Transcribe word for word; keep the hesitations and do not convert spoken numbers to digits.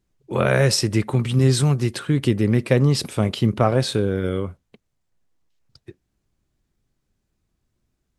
Ouais, c'est des combinaisons, des trucs et des mécanismes, enfin, qui me paraissent. euh,